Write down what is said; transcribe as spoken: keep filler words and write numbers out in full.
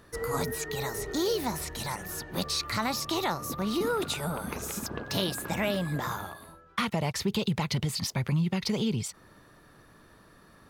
Good Skittles, evil Skittles. Which color Skittles will you choose? Taste the rainbow. At FedEx, we get you back to business by bringing you back to the eighties.